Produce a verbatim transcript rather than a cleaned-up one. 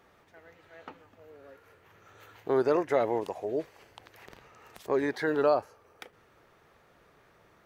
Trevor, he's right in the hole, like. Oh, that'll drive over the hole. Oh, you turned it off.